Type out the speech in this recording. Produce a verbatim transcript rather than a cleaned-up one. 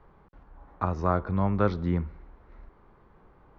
а за окном дожди